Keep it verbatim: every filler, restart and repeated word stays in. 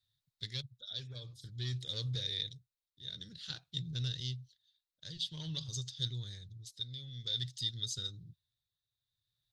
بجد عايز اقعد في البيت اربي عيال. يعني من حقي ان انا ايه، اعيش معاهم لحظات حلوة. يعني مستنيهم بقالي كتير مثلا.